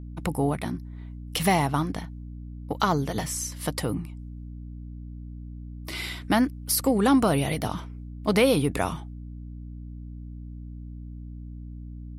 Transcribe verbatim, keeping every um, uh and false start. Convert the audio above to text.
på gården, kvävande och alldeles för tung. Men skolan börjar idag och det är ju bra.